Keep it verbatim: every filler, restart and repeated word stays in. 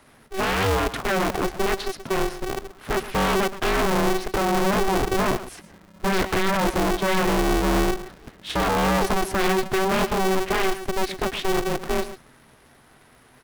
Line our toilet as much as possible, for fear that animals in the malevolent nets, where animals in the majority live, shall lose themselves by making the dress the description of their person.